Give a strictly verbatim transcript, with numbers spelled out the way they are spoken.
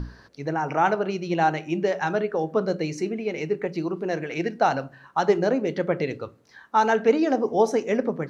இதனால் இராணுவ ரீதியிலான இந்த அமெரிக்க ஒப்பந்தத்தை சிவிலியன் எதிர்க்கட்சி உறுப்பினர்கள் எதிர்த்தாலும் அது நிறைவேற்றப்பட்டிருக்கும். ஆனால் பெரிய அளவு ஓசை எழுப்பப்பட்டு